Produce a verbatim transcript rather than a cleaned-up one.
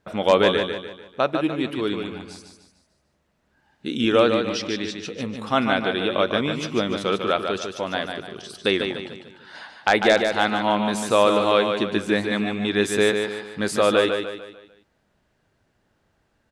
مقابله بعد بدونیم یه طوری مون هست، یه ایرادی مشکلیش چون امکان نداره یه آدمی هیچ گونه مثلا تو رفتارش اتفاق نیفتاده باشه، غیر ممکن. اگر تنها مثال‌هایی که به ذهنمون میرسه مثالای